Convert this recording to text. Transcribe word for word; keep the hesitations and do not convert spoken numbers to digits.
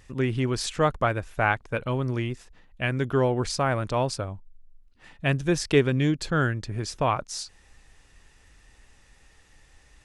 He was struck by the fact that Owen Leith and the girl were silent also, and this gave a new turn to his thoughts.